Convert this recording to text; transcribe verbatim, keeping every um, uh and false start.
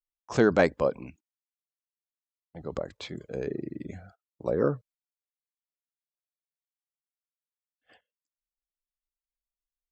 clear bake button. Let me go back to a layer.